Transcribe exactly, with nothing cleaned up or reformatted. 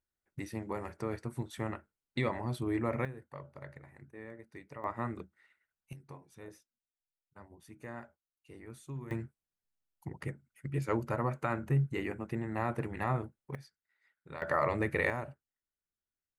Dicen, bueno, esto, esto funciona y vamos a subirlo a redes pa- para que la gente vea que estoy trabajando. Entonces, la música que ellos suben como que empieza a gustar bastante y ellos no tienen nada terminado, pues la acabaron de crear.